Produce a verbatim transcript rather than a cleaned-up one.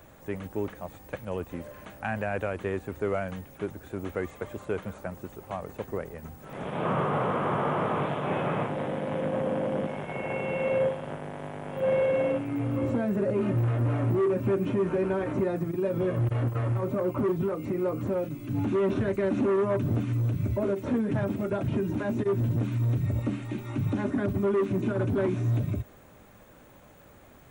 broadcast technologies and add ideas of their own because of the very special circumstances that pirates operate in. Sounds at eight, Real F M Tuesday night, two thousand eleven. Total Cruise locked in, locked on. We're Shagan to Rob. All of Two House Productions, massive. House came from the loop inside the place.